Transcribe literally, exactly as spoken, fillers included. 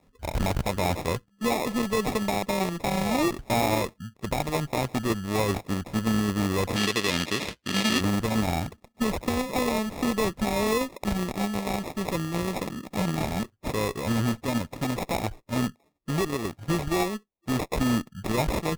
uh, not the Pagasa. Yeah, who did the Babylon five? Uh, the Babylon five who did was the T V movie Legend of Atlantis. Who's on that? His team around Cedar Cove, and M L S is amazing on that. So, I mean, he's done a ton of stuff, and literally, his role is to dress like